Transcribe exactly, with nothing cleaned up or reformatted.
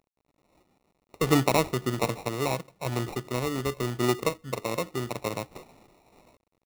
És un paràsit intracel·lular amb un cicle de vida que involucra vertebrats i invertebrats.